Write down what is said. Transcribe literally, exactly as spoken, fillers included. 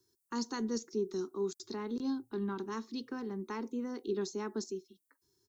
Ha estat descrita a Austràlia, el nord d'Àfrica, l'Antàrtida i l'Oceà Pacífic.